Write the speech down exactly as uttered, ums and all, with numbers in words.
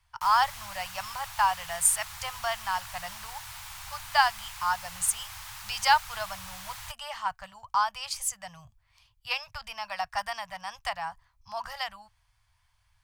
ಆರುನೂರ ಎಂಬತ್ತಾರರ ಸೆಪ್ಟೆಂಬರ್ ನಾಲ್ಕರಂದು ಖುದ್ದಾಗಿ ಆಗಮಿಸಿ ಬಿಜಾಪುರವನ್ನು ಮುತ್ತಿಗೆ ಹಾಕಲು ಆದೇಶಿಸಿದನು. ಎಂಟು ದಿನಗಳ ಕದನದ ನಂತರ ಮೊಘಲರು